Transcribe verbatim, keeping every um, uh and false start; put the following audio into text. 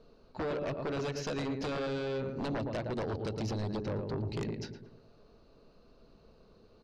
akkor, akkor ezek szerint nem adták oda ott a tizenegyet autónként.